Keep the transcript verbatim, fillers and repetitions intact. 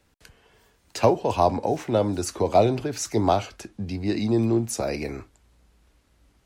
Taucher haben Aufnahmen des Korallenriffs gemacht, die wir Ihnen nun zeigen.